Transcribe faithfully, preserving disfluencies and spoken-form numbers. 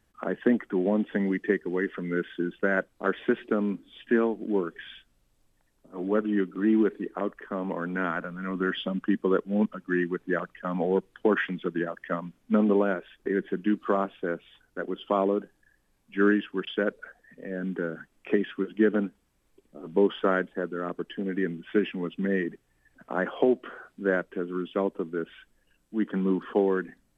I think the one thing we take away from this is that our system still works, uh, whether you agree with the outcome or not. And I know there's some people that won't agree with the outcome or portions of the outcome. Nonetheless, it's a due process that was followed. Juries were set and a uh, case was given. Uh, both sides had their opportunity and the decision was made. I hope that as a result of this, we can move forward